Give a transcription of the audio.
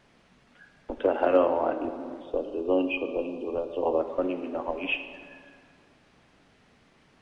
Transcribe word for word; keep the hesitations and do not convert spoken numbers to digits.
مطهرا علی سال رضا شد و این دولت رقابت‌ها نیمه نهاییش